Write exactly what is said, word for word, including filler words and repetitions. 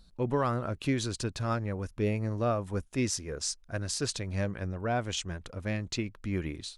Oberon accuses Titania with being in love with Theseus and assisting him in the ravishment of antique beauties.